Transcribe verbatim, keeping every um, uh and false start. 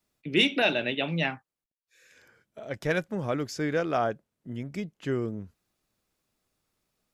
Viết đó là nó giống nhau. Ờ, Kenneth muốn hỏi luật sư đó là những cái trường